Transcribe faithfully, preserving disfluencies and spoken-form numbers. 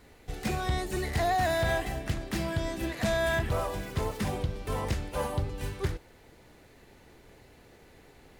Your hands in the air, your hands in the air. Oh, oh, oh, oh, oh.